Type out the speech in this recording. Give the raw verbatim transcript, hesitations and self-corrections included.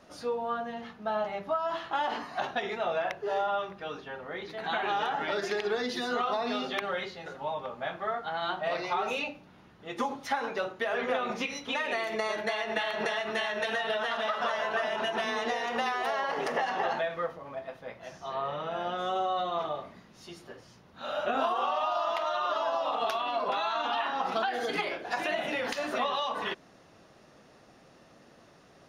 소원을 말해봐. You know that um, Girls' Generation. Uh-huh. Girls' Generation. From Girls' Generation is one of a member. Uh-huh. And 광희 독창적 별명 짓기. A member from F X. Oh, sisters.